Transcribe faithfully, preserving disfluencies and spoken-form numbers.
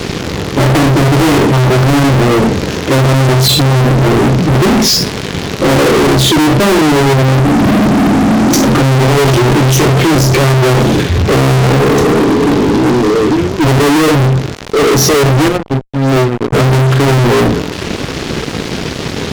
La intégrer dans le monde de l'organisation de B R I C S, euh, ce n'est pas une, comme dirais-je, une surprise, car euh, le domaine euh, ça vient depuis à peu près